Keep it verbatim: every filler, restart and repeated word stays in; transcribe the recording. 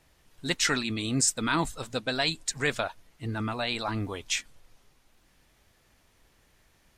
literally means the mouth of the Belait River in the Malay language.